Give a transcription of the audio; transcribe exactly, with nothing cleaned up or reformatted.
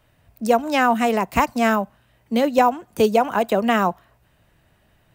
Giống nhau hay là khác nhau? Nếu giống thì giống ở chỗ nào?